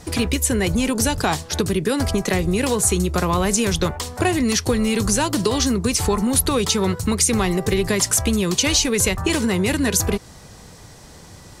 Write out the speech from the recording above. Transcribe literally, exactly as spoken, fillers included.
крепится на дне рюкзака, чтобы ребенок не травмировался и не порвал одежду. Правильный школьный рюкзак должен быть формоустойчивым, максимально прилегать к спине учащегося и равномерно распределять